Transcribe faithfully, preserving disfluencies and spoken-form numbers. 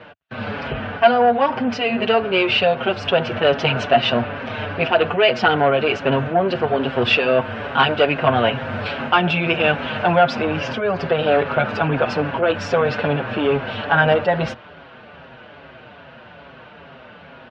Hello and welcome to the Dog News Show Crufts twenty thirteen special. We've had a great time already. It's been a wonderful, wonderful show. I'm Debbie Connolly. I'm Julie Hill, and we're absolutely thrilled to be here at Crufts, and we've got some great stories coming up for you. And I know Debbie's